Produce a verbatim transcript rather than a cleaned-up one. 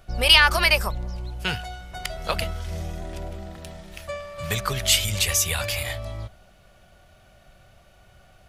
मेरी आंखों में देखो। हम्म, ओके। बिल्कुल झील जैसी आंखें हैं।